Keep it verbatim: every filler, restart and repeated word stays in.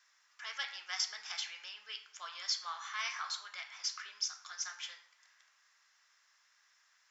Private investment has remained weak for years while high household debt has crimped consumption.